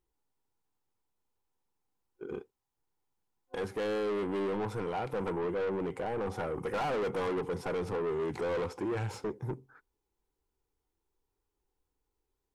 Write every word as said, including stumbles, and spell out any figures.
Es que vivimos en Lata, en República Dominicana, o sea, claro que tengo que pensar en sobrevivir todos los días.